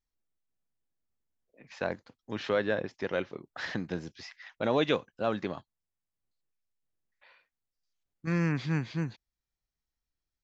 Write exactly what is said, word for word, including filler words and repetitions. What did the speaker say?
Exacto. Ushuaia es Tierra del Fuego. Entonces, pues sí. Bueno, voy yo, la última.